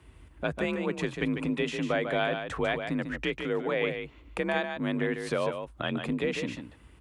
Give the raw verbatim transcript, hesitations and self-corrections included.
A thing which has been conditioned by God to act in a particular way cannot render itself unconditioned.